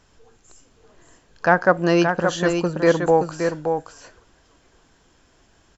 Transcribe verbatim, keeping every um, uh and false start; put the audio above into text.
как обновить прошивку sberbox